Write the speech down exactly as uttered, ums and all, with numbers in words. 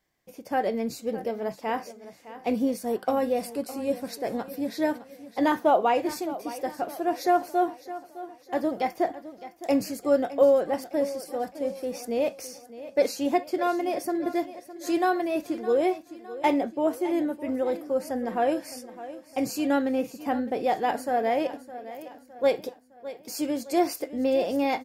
her and then she wouldn't give her a kiss, and he's like, oh yes, good for you for sticking up for yourself. And I thought, why does she need to stick up for herself though? I don't get it. And she's going, oh, this place is full of two-faced snakes. But she had to nominate somebody. She nominated Louis, and both of them have been really close in the house, and she nominated him, but yet that's alright. Like, she was just making it